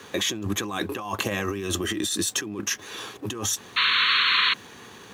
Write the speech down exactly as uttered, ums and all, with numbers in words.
sections which are like dark areas, which is, is too much dust.